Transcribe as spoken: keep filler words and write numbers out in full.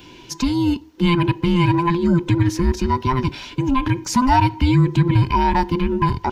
Steve ഗെയിമിൻ്റെ പേര് നിങ്ങൾ യൂട്യൂബിൽ സെർച്ച് ചെയ്ത് നോക്കിയാൽ മതി. ഇതിൻ്റെ ട്രിക്സും കാര്യമൊക്കെ യൂട്യൂബിൽ ആഡ് ആക്കിയിട്ടുണ്ട്.